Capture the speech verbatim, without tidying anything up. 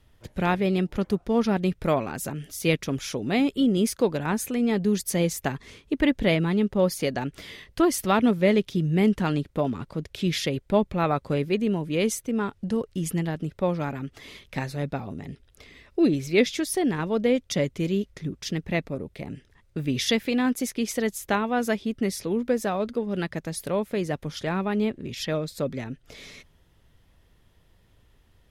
pravljenjem protupožarnih prolaza, sječom šume i niskog raslinja duž cesta i pripremanjem posjeda. To je stvarno veliki mentalni pomak od kiše i poplava koje vidimo u vijestima do iznenadnih požara, kazao je Baumann. U izvješću se navode četiri ključne preporuke. Više financijskih sredstava za hitne službe za odgovor na katastrofe i zapošljavanje više osoblja.